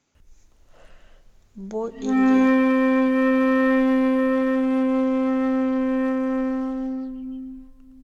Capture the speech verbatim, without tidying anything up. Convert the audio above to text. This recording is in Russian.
боине